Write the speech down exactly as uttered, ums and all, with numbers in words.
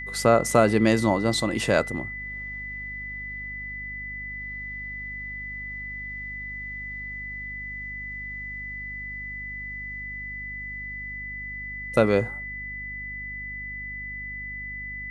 Yoksa sadece mezun olacaksın sonra iş hayatı mı? Tabii.